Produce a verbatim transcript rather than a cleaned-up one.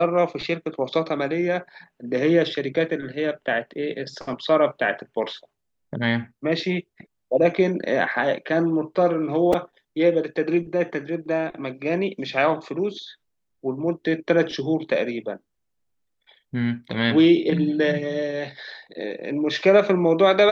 بيتصرف في شركة وساطة مالية، اللي هي الشركات اللي هي بتاعت إيه السمسرة بتاعت البورصة. تمام. ماشي. ولكن آه، ح- كان مضطر إن هو يقبل التدريب ده. التدريب ده مجاني، مش هياخد فلوس، ولمدة ثلاث شهور تقريبا. مم. تمام. والمشكلة في الموضوع ده